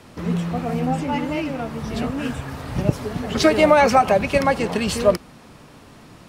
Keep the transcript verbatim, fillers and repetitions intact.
Słuchajcie, moja zlata, weekend macie trzy strony.